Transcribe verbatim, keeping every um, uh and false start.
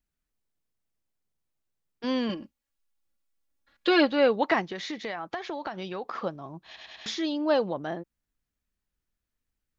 嗯。对对，我感觉是这样，但是我感觉有可能是因为我们